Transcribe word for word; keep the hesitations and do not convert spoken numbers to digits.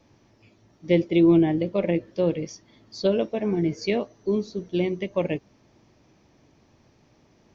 Del Tribunal de Correctores sólo permaneció un suplente corrector.